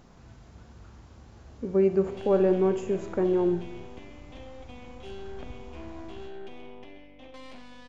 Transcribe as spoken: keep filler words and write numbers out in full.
выйду в поле ночью с конем